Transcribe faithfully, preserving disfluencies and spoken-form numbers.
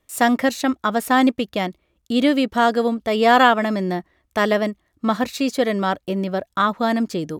സംഘർഷം അവസാനിപ്പിക്കാൻ ഇരുവിഭാഗവും തയ്യാറാവണമെന്ന് തലവൻ മഹർഷീശ്വരന്മാർ എന്നിവർ ആഹ്വാനം ചെയ്തു